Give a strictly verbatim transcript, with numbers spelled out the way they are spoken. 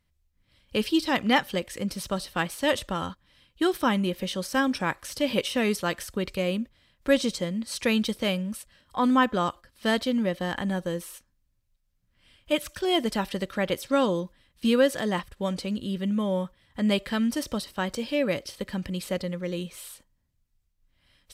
If you type Netflix into Spotify's search bar, you'll find the official soundtracks to hit shows like Squid Game, Bridgerton, Stranger Things, On My Block, Virgin River and others. It's clear that after the credits roll, viewers are left wanting even more, and they come to Spotify to hear it, the company said in a release.